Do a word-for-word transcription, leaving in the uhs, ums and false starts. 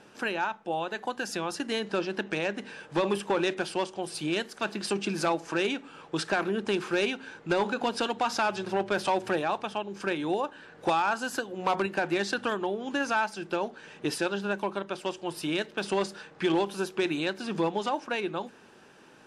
frear, pode acontecer um acidente. Então a gente pede, vamos escolher pessoas conscientes que vai ter que se utilizar o freio, os carrinhos têm freio, não o que aconteceu no passado. A gente falou para o pessoal frear, o pessoal não freou, quase uma brincadeira se tornou um desastre. Então, esse ano a gente está colocando pessoas conscientes, pessoas, pilotos experientes, e vamos usar o freio, não